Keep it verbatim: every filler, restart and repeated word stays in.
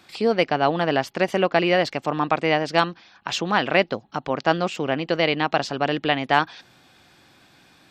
de cada una de las trece localidades que forman parte de ADESGAM asuma el reto, aportando su granito de arena para salvar el planeta